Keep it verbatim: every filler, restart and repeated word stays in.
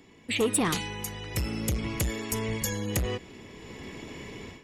谁讲？